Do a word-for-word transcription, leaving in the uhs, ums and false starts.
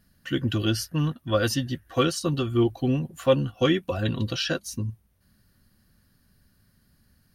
Glücken Touristen, weil sie die polsternde Wirkung von Heuballen unterschätzen.